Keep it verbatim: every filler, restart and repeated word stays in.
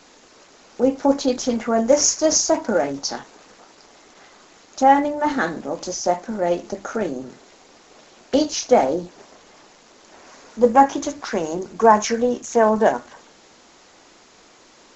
we put it into a Lister separator, turning the handle to separate the cream. Each day, the bucket of cream gradually filled up.